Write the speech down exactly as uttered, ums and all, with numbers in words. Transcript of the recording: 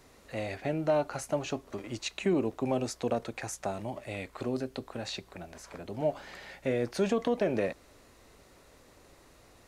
えー、フェンダーカスタムショップいちきゅうろくまるストラトキャスターの、えー、クローゼットクラシックなんですけれども、えー、通常当店で